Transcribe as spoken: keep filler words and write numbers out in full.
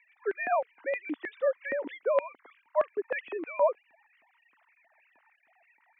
For now, baby's just our family dog, our protection dog.